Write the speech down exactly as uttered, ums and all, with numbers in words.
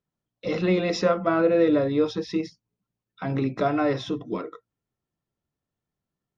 Es la iglesia madre de la Diócesis Anglicana de Southwark.